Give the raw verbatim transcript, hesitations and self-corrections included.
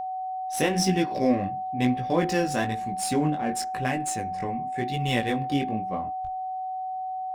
Saint-Sulpice nimmt heute seine Funktion als Kleinzentrum für die nähere Umgebung wahr.